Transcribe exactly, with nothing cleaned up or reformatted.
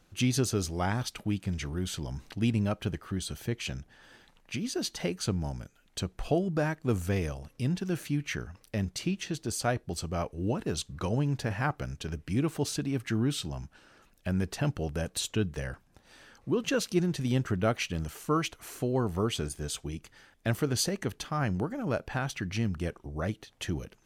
Jesus' last week in Jerusalem, leading up to the crucifixion, Jesus takes a moment to pull back the veil into the future and teach his disciples about what is going to happen to the beautiful city of Jerusalem and the temple that stood there. We'll just get into the introduction in the first four verses this week, and for the sake of time, we're going to let Pastor Jim get right to it.